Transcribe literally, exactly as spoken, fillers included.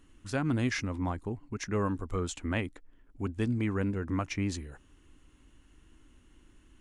Examination of Michael, which Durham proposed to make, would then be rendered much easier.